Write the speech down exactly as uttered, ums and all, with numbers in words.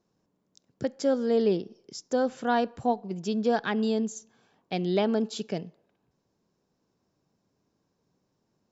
Pecel Lele Stir Fry pork with ginger onions and lemon chicken